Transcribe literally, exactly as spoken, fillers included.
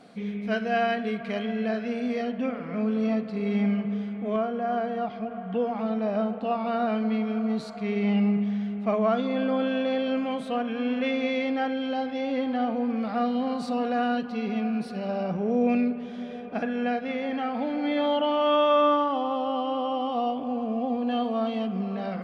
فذلك الذي يدع اليتيم ولا يحض على طعام المسكين فويل للمصلين الذين هم عن صلاتهم ساهون الذين هم يراءون ويمنعون